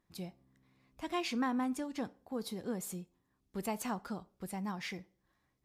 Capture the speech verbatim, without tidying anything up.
觉。他开始慢慢纠正过去的恶习，不再翘课，不再闹事。